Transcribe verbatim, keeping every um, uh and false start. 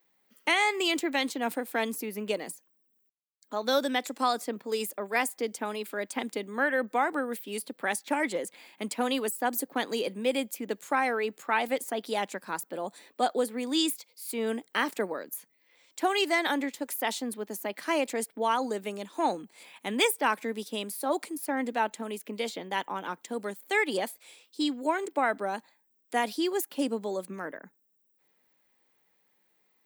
and the intervention of her friend Susan Guinness. Although the Metropolitan Police arrested Tony for attempted murder, Barbara refused to press charges, and Tony was subsequently admitted to the Priory private psychiatric hospital, but was released soon afterwards. Tony then undertook sessions with a psychiatrist while living at home, and this doctor became so concerned about Tony's condition that on October thirtieth, he warned Barbara that he was capable of murder.